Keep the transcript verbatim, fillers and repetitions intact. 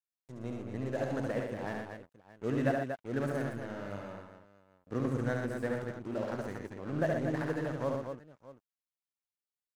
النني النني ده اجمد لعيب في العالم. يقول لي لا، يقول لي مثلا برونو فرنانديز زي ما انت بتقول او حاجه زي كده، اقول لهم لا النني حاجه ثانيه خالص.